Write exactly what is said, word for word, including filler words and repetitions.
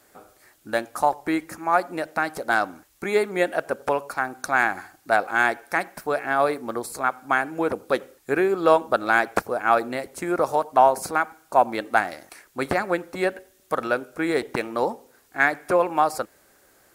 Đang copy khmai nè tai chợ đầm. Pria miền ở tập pol khang kla. Đào ai cách vừa ao mà nó slap bán mua đồng bịch. Rư long bẩn lại vừa ao nè chưa rồi hốt đo slap còn miền đại. Mới dáng quên tiết. Phần lần pria tiếng nố. Ai trôi màu sẵn.